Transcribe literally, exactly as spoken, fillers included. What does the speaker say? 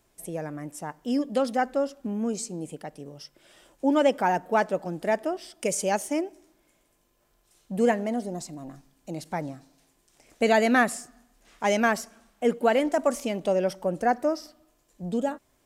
Castilla-La Mancha. Y dos datos muy significativos. Uno de cada cuatro contratos que se hacen duran menos de una semana en España. Pero además, además el cuarenta por ciento de los contratos dura